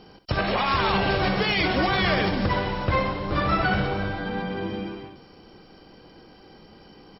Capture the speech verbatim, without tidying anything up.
Wow, big win!